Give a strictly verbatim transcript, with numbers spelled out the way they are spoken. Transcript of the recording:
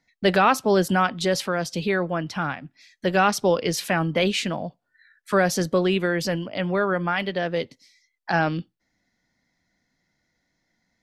The gospel is not just for us to hear one time. The gospel is foundational for us as believers, and, and we're reminded of it um,